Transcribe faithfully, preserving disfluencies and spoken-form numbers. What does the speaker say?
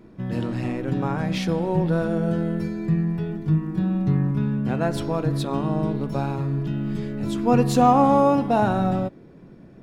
Little hand on my shoulder. Now that's what it's all about. That's what it's all about.